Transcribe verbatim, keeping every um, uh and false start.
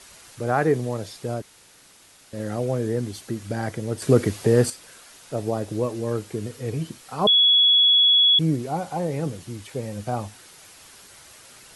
but I didn't want to study there. I wanted him to speak back, and let's look at this of like what worked. And, and he, I'll, I, I am a huge fan of how